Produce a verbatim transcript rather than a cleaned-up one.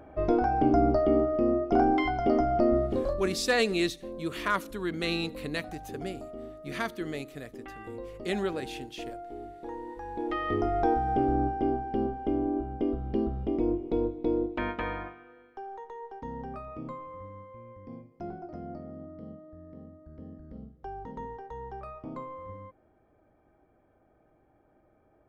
What he's saying is, you have to remain connected to me. You have to remain connected to me in relationship.